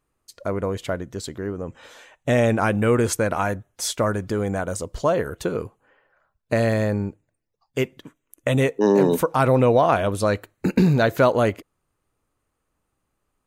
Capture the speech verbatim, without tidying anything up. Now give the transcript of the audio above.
I would always try to disagree with them. And I noticed that I started doing that as a player too. And it, and it, mm. and for, I don't know why. I was like, I felt like